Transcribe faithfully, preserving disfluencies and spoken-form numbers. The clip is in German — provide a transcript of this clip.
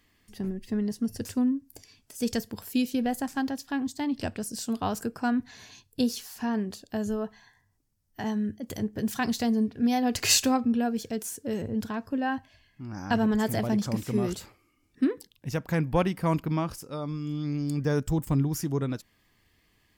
mit Feminismus zu tun, dass ich das Buch viel, viel besser fand als Frankenstein. Ich glaube, das ist schon rausgekommen. Ich fand, also ähm, in Frankenstein sind mehr Leute gestorben, glaube ich, als äh, in Dracula. Na, aber man hat es einfach nicht gefühlt. Hm? Ich habe keinen Bodycount gemacht. Ähm, der Tod von Lucy wurde natürlich